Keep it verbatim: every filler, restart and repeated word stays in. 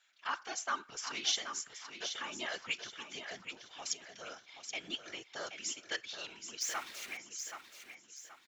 After some persuasions, the pioneer agreed to be taken to hospital, and Nick later visited him with some friends.